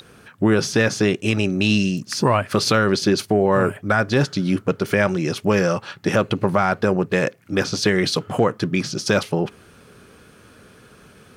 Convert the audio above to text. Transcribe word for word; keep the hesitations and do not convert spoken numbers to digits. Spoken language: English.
we're assessing any needs right. for services for right. not just the youth, but the family as well, to help to provide them with that necessary support to be successful.